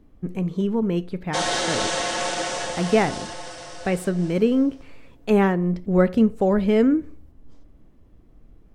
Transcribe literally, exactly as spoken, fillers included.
and He will make your path straight. Again, by submitting and working for Him,